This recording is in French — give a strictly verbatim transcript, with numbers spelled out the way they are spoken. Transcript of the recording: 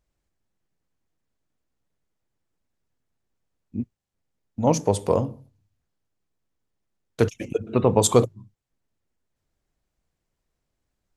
Non, je pense pas. Toi, tu- toi, t'en penses quoi?